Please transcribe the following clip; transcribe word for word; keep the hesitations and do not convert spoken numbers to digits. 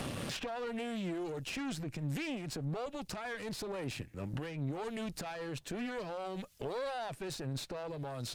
installer near you, or choose the convenience of mobile tire installation. They'll bring your new tires to your home or office and install them on site.